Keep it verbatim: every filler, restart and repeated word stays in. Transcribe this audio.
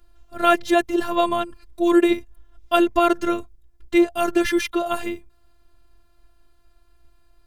राज्यातील हवामान कोरडे, अल्पार्द्र ते अर्धशुष्क आहे.